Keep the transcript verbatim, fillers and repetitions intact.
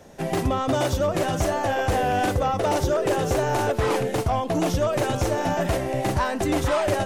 Mama, show yourself. Papa, show yourself. Uncle, show yourself. Auntie, show yourself.